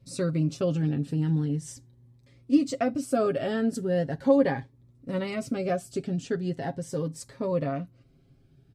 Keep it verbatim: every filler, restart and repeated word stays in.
serving children and families. Each episode ends with a coda, and I ask my guests to contribute the episode's coda.